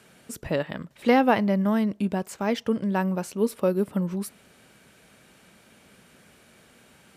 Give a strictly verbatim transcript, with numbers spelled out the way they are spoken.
Pelham. Flair war in der neuen, über zwei Stunden langen Was los Folge von Roose